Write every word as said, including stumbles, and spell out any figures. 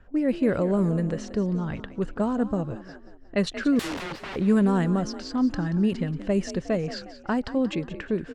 We are here alone in the still night, with God above us. As true, you and I must sometime meet him face to face. I told you the truth.